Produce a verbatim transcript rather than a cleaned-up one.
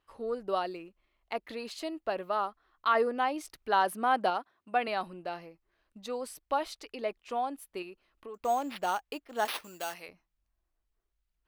ਖੋਲ ਦੁਆਲੇ ਐਕ੍ਰੀਸ਼ਨ ਪ੍ਰਵਾਹ ਆਇਓਨਾਈਜ਼ਡ ਪਲਾਜ਼ਮਾ ਦਾ ਬਣਿਆ ਹੁੰਦਾ ਹੈ, ਜੋ ਸਪੱਸ਼ਟ ਇਲੈਕਟ੍ਰੌਨਜ਼ ਤੇ ਪ੍ਰੋਟੋਨਜ਼ ਦਾ ਇੱਕ ਰੱਥ ਹੁੰਦਾ ਹੈ।